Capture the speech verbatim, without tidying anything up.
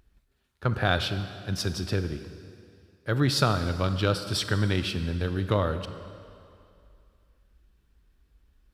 compassion, and sensitivity. Every sign of unjust discrimination in their regard